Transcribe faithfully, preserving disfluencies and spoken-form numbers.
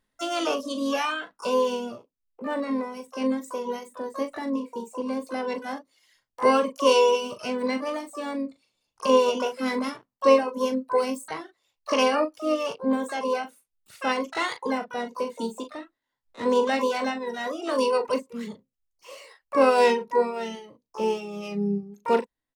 Elegiría, eh, bueno, no, es que no sé, las dos están difíciles, la verdad, porque en una relación, eh, lejana, pero bien puesta, creo que nos haría falta la parte física. A mí lo haría, la verdad, y lo digo, pues, por por, em, por